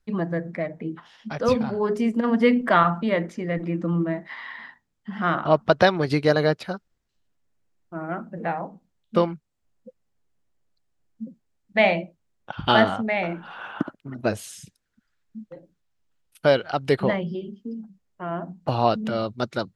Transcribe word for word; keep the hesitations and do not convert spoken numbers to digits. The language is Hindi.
मदद करती। तो अच्छा। वो चीज ना मुझे काफी अच्छी लगी तुम में। और हाँ। पता है मुझे क्या लगा? अच्छा, हाँ बताओ। तुम। मैं। बस हाँ, मैं। बस। पर अब देखो, नहीं। हाँ। बहुत अ, मतलब